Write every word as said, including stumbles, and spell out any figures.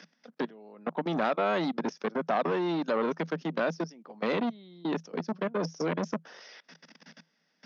pero no comí nada y me desperté tarde y la verdad es que fue al gimnasio sin comer y estoy sufriendo, estoy en eso.